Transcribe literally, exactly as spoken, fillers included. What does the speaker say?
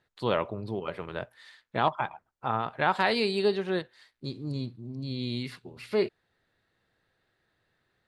做点工作什么的。然后还啊，然后还有一个就是你你你非